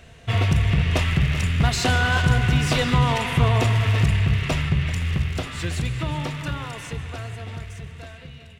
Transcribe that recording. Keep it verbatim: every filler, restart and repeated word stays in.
Machin, un dixième enfant. Je suis content, c'est pas à moi que c'est arrivé.